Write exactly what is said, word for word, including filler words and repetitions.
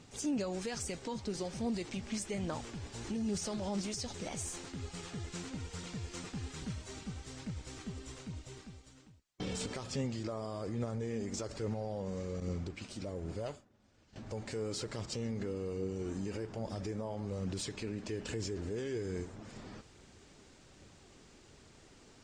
Ting a ouvert ses portes aux enfants depuis plus d'un an. Nous nous sommes rendus sur place. Ce karting, il a une année exactement euh, depuis qu'il a ouvert. Donc euh, ce karting, euh, il répond à des normes de sécurité très élevées. Et